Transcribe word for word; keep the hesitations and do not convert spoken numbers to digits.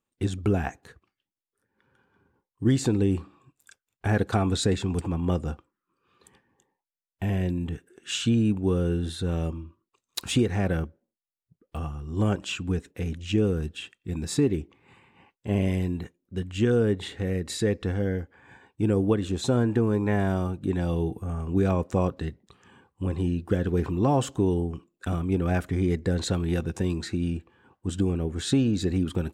is black. Recently, I had a conversation with my mother, and she was, um, she had had a, a lunch with a judge in the city, and the judge had said to her, you know, what is your son doing now? You know, uh, we all thought that when he graduated from law school, um, you know, after he had done some of the other things he was doing overseas, that he was going to